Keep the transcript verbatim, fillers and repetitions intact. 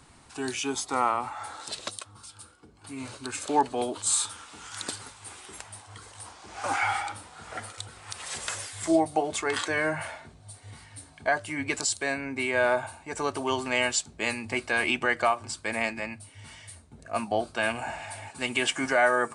there's just uh, there's four bolts, four bolts right there. After you get to spin the, uh, you have to let the wheels in there and spin, take the e-brake off and spin it, and then unbolt them. Then get a screwdriver.